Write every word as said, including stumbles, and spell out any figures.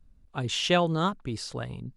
I shall not be slain.